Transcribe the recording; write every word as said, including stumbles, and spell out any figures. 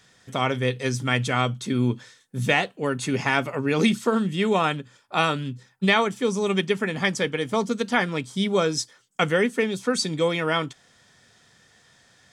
thought of it as my job to vet or to have a really firm view on. Um, now it feels a little bit different in hindsight, but it felt at the time like he was a very famous person going around